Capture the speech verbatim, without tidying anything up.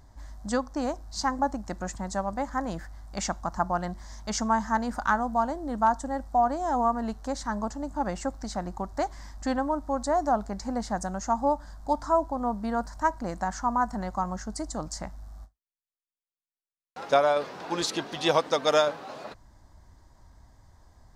যোগ দিয়ে সাংবাদিকদের প্রশ্নের জবাবে হানিফ এসব কথা বলেন। এ সময় হানিফ আরও বলেন, নির্বাচনের পরে আওয়ামী লীগকে সাংগঠনিকভাবে শক্তিশালী করতে তৃণমূল পর্যায়ে দলকে ঢেলে সাজানো সহ কোথাও কোনো বিরোধ থাকলে তা সমাধানের কর্মসূচি চলছে। তারা পুলিশকে পিটিয়ে হত্যা করা